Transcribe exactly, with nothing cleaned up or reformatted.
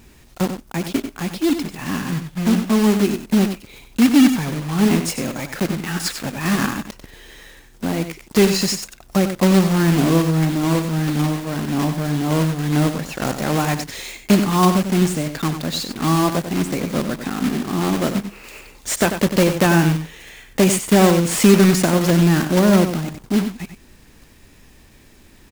oh, I can't, I can't do that. Oh, oh, like, even if I wanted to, I couldn't ask for that. Like, there's just, like, over and over and over and over and over and over and over throughout their lives, and all the things they accomplished, and all the things they've overcome, and all the stuff that they've done, they still see themselves in that world like, oh, I,